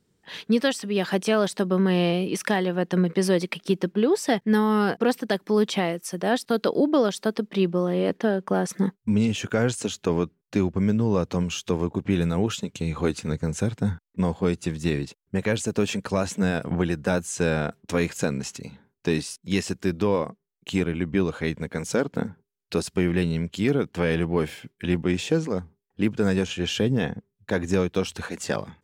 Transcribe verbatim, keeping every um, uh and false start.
Не то чтобы я хотела, чтобы мы искали в этом эпизоде какие-то плюсы, но просто так получается, да, что-то убыло, что-то прибыло, и это классно. Мне еще кажется, что вот ты упомянула о том, что вы купили наушники и ходите на концерты, но ходите в девять. Мне кажется, это очень классная валидация твоих ценностей. То есть, если ты до Киры любила ходить на концерты, то с появлением Киры твоя любовь либо исчезла, либо ты найдешь решение, как делать то, что ты хотела.